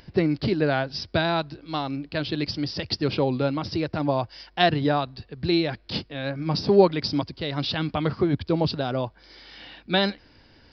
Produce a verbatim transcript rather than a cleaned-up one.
Det är en kille där, späd man, kanske liksom i sextio-årsåldern. Man ser att han var ärgad, blek. Man såg liksom att okej, okay, han kämpar med sjukdom och sådär. Men